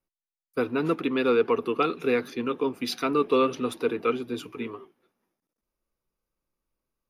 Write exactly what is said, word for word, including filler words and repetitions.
Fernando primero de Portugal reaccionó confiscando todos los territorios de su prima.